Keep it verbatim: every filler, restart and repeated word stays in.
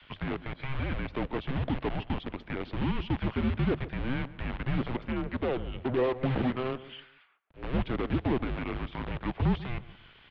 Hostia, sí, en esta ocasión contamos con Sebastián. Saludos, socio gerente de Apetine. Bienvenido, Sebastián, ¿qué tal? Hola, muy buenas. Muchas gracias por atender a nuestros micrófonos y